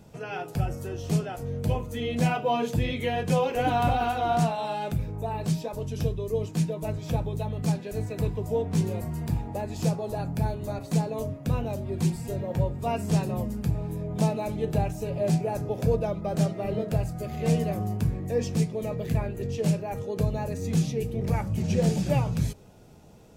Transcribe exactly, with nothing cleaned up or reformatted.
خسته شدم گفتی نباش دیگه دورم. بعضی شبا چشم درشت بیدار، بعضی شبا دم پنجره صدا تو بوم میاد، بعضی شبا لقن مفصلام. منم یه دوست آقا و سلام، منم یه درس عبرت با خودم بدم ولی دست به خیرم. عشق میکنم به خنده چهرت، خدا نرسید شیطون رفت تو جلدم.